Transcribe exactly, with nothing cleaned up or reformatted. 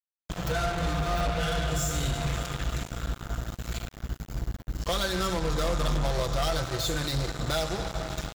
قال الإمام أبو داود رحمه الله تعالى في سننه: باب